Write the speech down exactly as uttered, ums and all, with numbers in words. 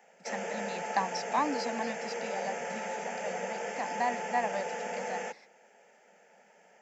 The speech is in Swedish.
exempel med ett dansband och så är man ute och spelar till fyra kvällar i veckan. Där, där har jag tyckt att